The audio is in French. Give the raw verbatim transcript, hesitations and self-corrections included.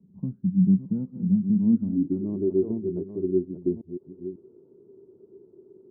Proche du docteur, il interroge en lui donnant les raisons de ma curiosité.